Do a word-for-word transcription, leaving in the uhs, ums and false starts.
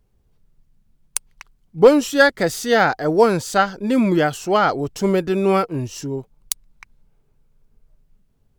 Bonsua kɛse a ɛwɔ nsa ne mmuasoɔ a wɔtumi de noa nsuo.